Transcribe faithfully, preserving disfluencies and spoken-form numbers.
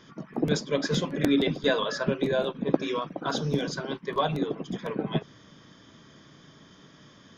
Nuestro acceso privilegiado a esa realidad objetiva hace universalmente válidos nuestros argumentos.